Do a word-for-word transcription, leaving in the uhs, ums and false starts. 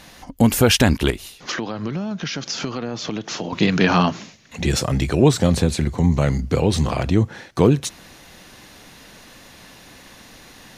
und verständlich. Florian Müller, Geschäftsführer der Solidfor GmbH. Und hier ist Andi Groß, ganz herzlich willkommen beim Börsenradio. Gold